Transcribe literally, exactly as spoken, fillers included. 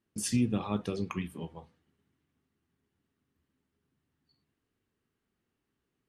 See, the heart doesn't grieve over.